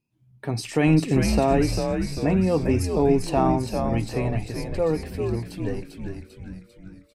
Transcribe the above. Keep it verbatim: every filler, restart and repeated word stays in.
Constrained in size, many of these old towns retain a historic feel today.